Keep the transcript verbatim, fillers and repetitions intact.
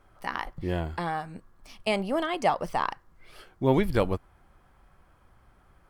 that. Yeah. Um, and you and I dealt with that. Well, we've dealt with